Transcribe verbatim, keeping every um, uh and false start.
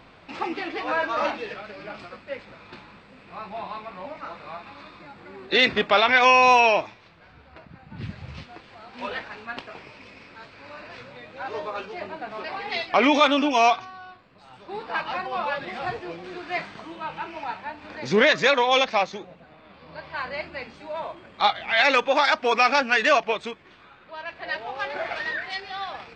Inti pa lang eh, oh. Alukan nung nga. Zure zero all kasu. Ah, alo po ha apo na kan, na ide apo su.